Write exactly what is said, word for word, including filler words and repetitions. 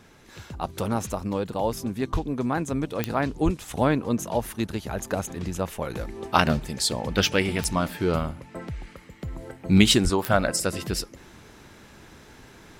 Ab Donnerstag neu draußen. Wir gucken gemeinsam mit euch rein und freuen uns auf Friedrich als Gast in dieser Folge. I don't think so. Und das spreche ich jetzt mal für mich insofern, als dass ich das